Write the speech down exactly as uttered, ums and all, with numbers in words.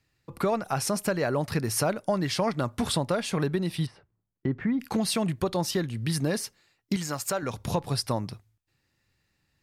Popcorn à s'installer à l'entrée des salles en échange d'un pourcentage sur les bénéfices. Et puis, conscients du potentiel du business, ils installent leur propre stand.